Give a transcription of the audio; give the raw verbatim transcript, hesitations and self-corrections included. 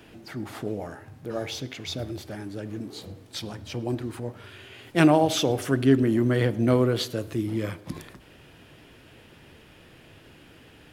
through four. There are six or seven stanzas I didn't select, so one through four. And also, forgive me, you may have noticed that the uh,